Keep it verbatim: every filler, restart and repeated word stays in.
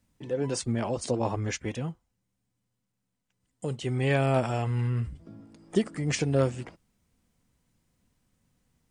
Level, desto mehr Ausdauer haben wir später. Und je mehr ähm, Deko-Gegenstände